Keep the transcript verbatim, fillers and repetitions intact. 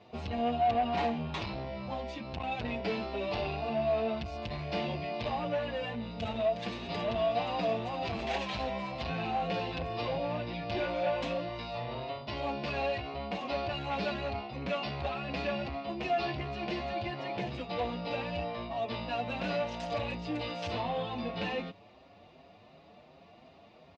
Won't you party with us? We'll be falling in love tomorrow. California girls, one way or another, I'm gonna find you. I'm gonna get you, get you, get you, get you one way or another. Write you a song to make